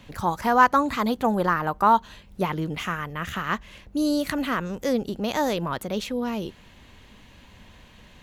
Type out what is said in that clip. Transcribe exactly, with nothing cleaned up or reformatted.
ขอแค่ว่าต้องทานให้ตรงเวลาแล้วก็อย่าลืมทานนะคะมีคำถามอื่นอีกไหมเอ่ยหมอจะได้ช่วย